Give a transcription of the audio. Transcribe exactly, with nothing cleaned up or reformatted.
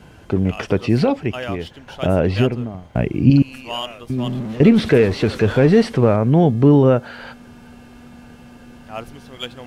кстати, из Африки, а, зерна. И римское сельское хозяйство, оно было